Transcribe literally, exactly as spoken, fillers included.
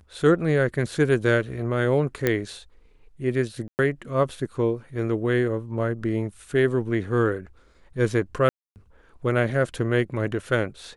Certainly I consider that, in my own case, it is the great obstacle in the way of my being favorably heard, as at present, when I have to make my defense.